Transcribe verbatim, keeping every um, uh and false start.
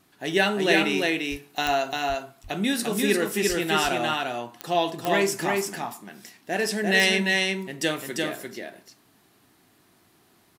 A young lady, a young lady uh, uh, a musical, a musical theater, theater aficionado, aficionado called, called Grace, Grace Kaufman. Kaufman. That is her that name, is her name, and don't forget, and don't forget it.